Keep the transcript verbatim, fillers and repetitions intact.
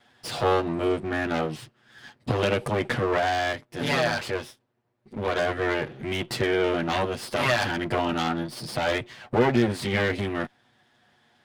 this whole movement of politically correct and yeah. just whatever, Me Too and all this stuff yeah. kind of going on in society. Where does your humor